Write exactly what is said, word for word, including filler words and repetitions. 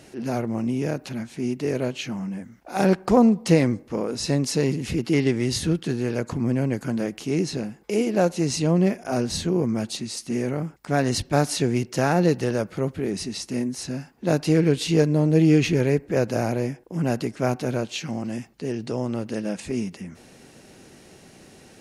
l'armonia tra fede e ragione. Al contempo, senza il fedele vissuto della comunione con la Chiesa e l'adesione al suo magistero, quale spazio vitale della propria esistenza, la teologia non riuscirebbe a dare un'adeguata ragione del dono della fede.